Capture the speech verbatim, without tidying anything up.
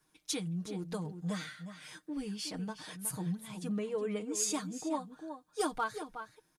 真不懂啊，为什么从来就没有人想过要把